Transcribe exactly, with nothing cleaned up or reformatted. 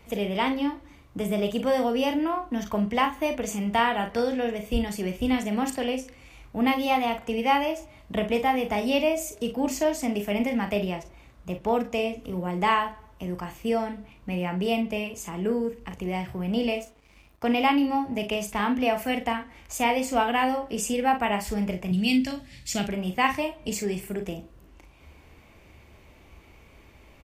del año, desde el equipo de gobierno nos complace presentar a todos los vecinos y vecinas de Móstoles una guía de actividades repleta de talleres y cursos en diferentes materias: deportes, igualdad, educación, medio ambiente, salud, actividades juveniles, con el ánimo de que esta amplia oferta sea de su agrado y sirva para su entretenimiento, su aprendizaje y su disfrute.